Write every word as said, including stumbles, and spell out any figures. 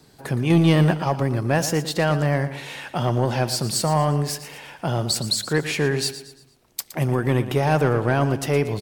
communion. I'll bring a message down there. Um, we'll have some songs, um, some scriptures, and we're going to gather around the table